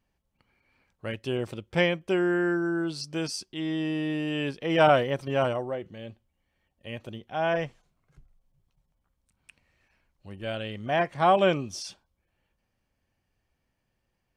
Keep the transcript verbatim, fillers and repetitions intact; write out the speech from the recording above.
Right there for the Panthers. This is A I, Anthony I. All right, man. Anthony I. We got a Mack Hollins.